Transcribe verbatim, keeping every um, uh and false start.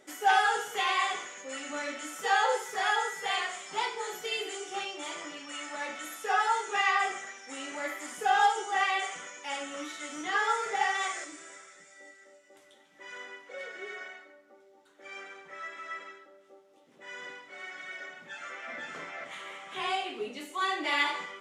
So sad, we were just so, so sad. Then one season came and we, we were just so glad. We were so, so glad, and you should know that. Hey, we just won that.